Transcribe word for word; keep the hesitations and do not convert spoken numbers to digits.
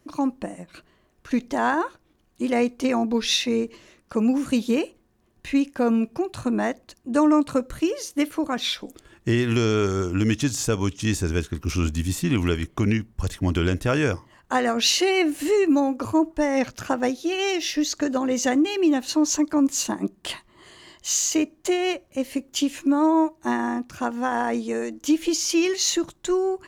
grand-père. Plus tard, il a été embauché comme ouvrier, puis comme contremaître dans l'entreprise des fours à chaud. Et le, le métier de sabotier, ça devait être quelque chose de difficile et vous l'avez connu pratiquement de l'intérieur. Alors, j'ai vu mon grand-père travailler jusque dans les années dix-neuf cent cinquante-cinq. C'était effectivement un travail difficile, surtout